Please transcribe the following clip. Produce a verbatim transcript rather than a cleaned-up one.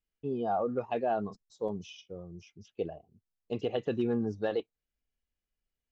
اقول له حاجه ناقصه، مش مش مشكله يعني. انت الحته دي بالنسبه لك